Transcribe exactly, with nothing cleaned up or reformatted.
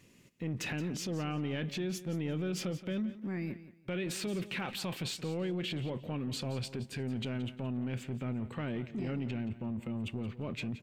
intense around the edges than the others have been. Right. But it sort of caps off a story, which is what Quantum of Solace did too in the James Bond myth with Daniel Craig, the yeah. only James Bond films worth watching.